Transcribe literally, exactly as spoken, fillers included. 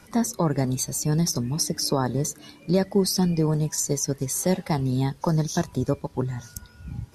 Estas organizaciones homosexuales le acusan de un exceso de cercanía con el Partido Popular.